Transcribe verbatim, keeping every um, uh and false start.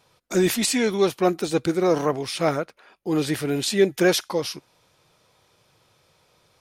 Edifici de dues plantes de pedra d'arrebossat on es diferencien tres cossos.